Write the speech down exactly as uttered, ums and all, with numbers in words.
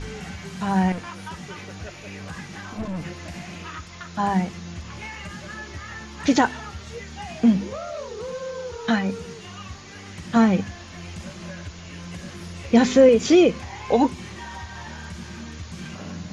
はい。うん。はい。ピザ。うん。はい。はい。安いし、お